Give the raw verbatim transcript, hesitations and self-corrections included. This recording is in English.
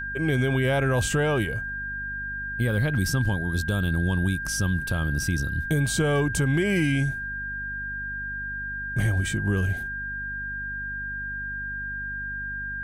and then we added Australia. Yeah, there had to be some point where it was done in one week sometime in the season. And so, to me, man, we should really...